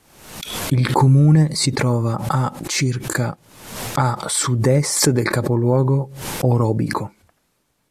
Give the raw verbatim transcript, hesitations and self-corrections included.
Il comune si trova a circa a sud-est del capoluogo Orobico.